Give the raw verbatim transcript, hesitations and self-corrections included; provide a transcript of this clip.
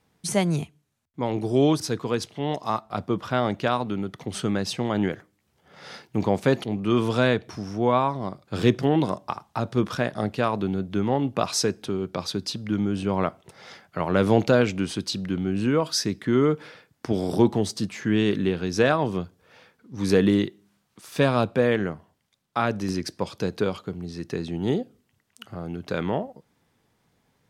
saignait. En gros, ça correspond à à peu près un quart de notre consommation annuelle. Donc en fait, on devrait pouvoir répondre à à peu près un quart de notre demande par, cette, par ce type de mesure-là. Alors l'avantage de ce type de mesure, c'est que pour reconstituer les réserves, vous allez faire appel à des exportateurs comme les États-Unis, euh, notamment,